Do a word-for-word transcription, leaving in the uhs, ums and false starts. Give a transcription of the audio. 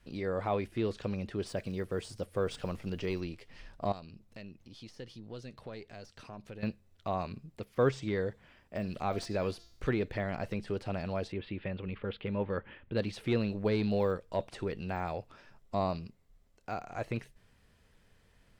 year, or how he feels coming into his second year versus the first coming from the J League. Um, and he said he wasn't quite as confident um, the first year, and obviously that was pretty apparent, I think, to a ton of N Y C F C fans when he first came over, but that he's feeling way more up to it now. Um, I think